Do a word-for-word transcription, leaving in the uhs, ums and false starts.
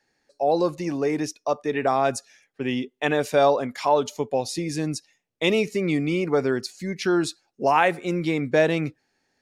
all of the latest updated odds for the N F L and college football seasons. Anything you need, whether it's futures, live in-game betting,